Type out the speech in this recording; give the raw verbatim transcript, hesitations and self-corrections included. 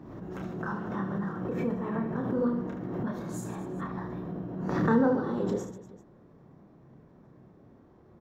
Comment down below if you have ever gotten one, but just said I love it. I don't know why I just